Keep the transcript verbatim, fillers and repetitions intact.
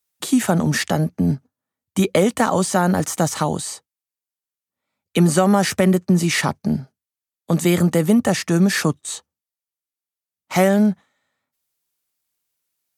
Kiefern umstanden, die älter aussahen als das Haus. Im Sommer spendeten sie Schatten und während der Winterstürme Schutz. Helen